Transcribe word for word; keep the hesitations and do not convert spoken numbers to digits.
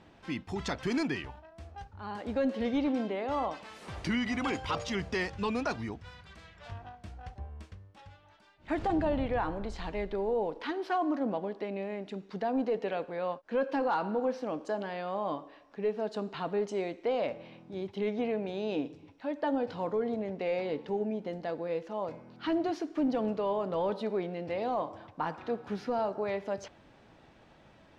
포착됐는데요. 아, 이건 들기름인데요. 들기름을 밥 지을 때 넣는다고요? 혈당 관리를 아무리 잘해도 탄수화물을 먹을 때는 좀 부담이 되더라고요. 그렇다고 안 먹을 수는 없잖아요. 그래서 전 밥을 지을 때 이 들기름이 혈당을 덜 올리는데 도움이 된다고 해서 한두 스푼 정도 넣어주고 있는데요. 맛도 구수하고 해서